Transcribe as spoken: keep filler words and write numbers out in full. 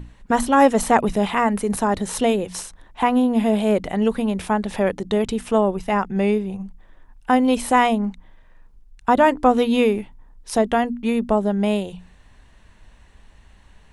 Maslova sat with her hands inside her sleeves, hanging her head and looking in front of her at the dirty floor without moving, only saying, "I don't bother you, so don't you bother me."